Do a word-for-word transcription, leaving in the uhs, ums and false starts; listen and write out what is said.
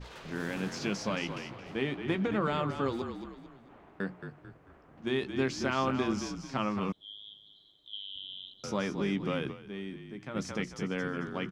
and it's just like they they've been around for a little. They, their sound is kind of a slightly, but they they kind of stick to their like